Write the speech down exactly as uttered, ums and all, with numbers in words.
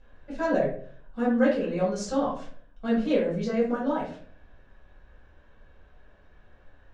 Fellow, I am regularly on the staff. I am here every day of my life.